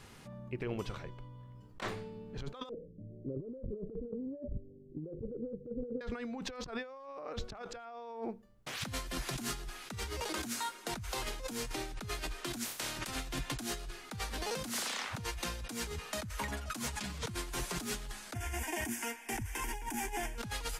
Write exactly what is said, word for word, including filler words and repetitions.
y tengo mucho hype. Eso es todo. Nos vemos en los próximos vídeos. Los próximos días no hay muchos. Adiós. Chao, chao.